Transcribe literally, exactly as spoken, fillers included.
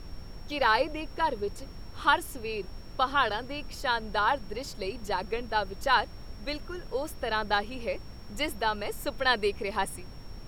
ਕਿਰਾਏ ਦੇ ਘਰ ਵਿੱਚ ਹਰ ਸਵੇਰ ਪਹਾੜਾਂ ਦੇ ਇੱਕ ਸ਼ਾਨਦਾਰ ਦ੍ਰਿਸ਼ ਲਈ ਜਾਗਣ ਦਾ ਵਿਚਾਰ ਬਿਲਕੁਲ ਉਸ ਤਰ੍ਹਾਂ ਦਾ ਹੀ ਹੈ ਜਿਸ ਦਾ ਮੈਂ ਸੁਪਨਾ ਦੇਖ ਰਿਹਾ ਸੀ।